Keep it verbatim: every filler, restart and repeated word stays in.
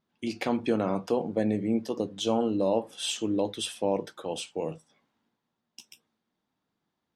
Il campionato venne vinto da John Love sul Lotus Ford Cosworth.